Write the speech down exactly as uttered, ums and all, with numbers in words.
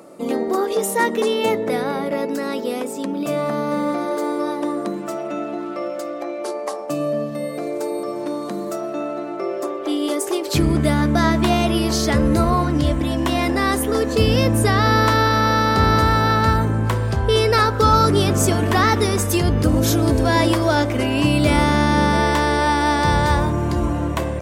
Любовью согрета родная земля. Если в чудо поверишь, оно непременно случится и наполнит все радостью душу твою окрылья.